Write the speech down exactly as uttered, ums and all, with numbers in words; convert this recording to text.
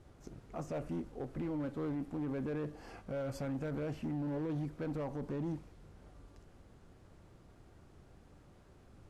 Asta ar fi o primă metodă din punct de vedere uh, sanitar și imunologic pentru a acoperi